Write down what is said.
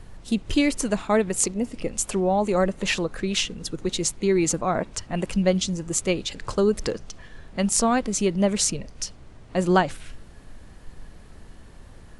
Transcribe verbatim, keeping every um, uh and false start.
He peers to the heart of its significance through all the artificial accretions with which his theories of art and the conventions of the stage had clothed it, and saw it as he had never seen it, as life.